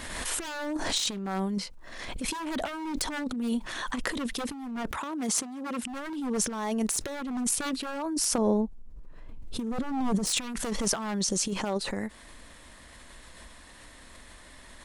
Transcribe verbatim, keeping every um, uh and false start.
"Flo," she moaned, "if you had only told me, I could have given you my promise, and you would have known he was lying and spared him and saved your own soul." He little knew the strength of his arms as he held her.